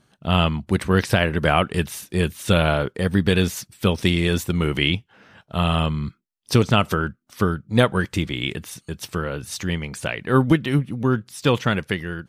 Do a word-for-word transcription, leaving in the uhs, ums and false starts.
um, which we're excited about. It's it's uh, every bit as filthy as the movie. Um, so it's not for, for network T V. It's it's for a streaming site. Or we, we're still trying to figure